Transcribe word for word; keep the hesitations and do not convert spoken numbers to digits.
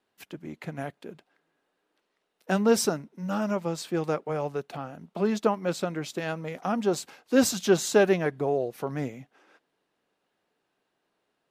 to be connected. And listen, none of us feel that way all the time. Please don't misunderstand me. I'm just, this is just setting a goal for me.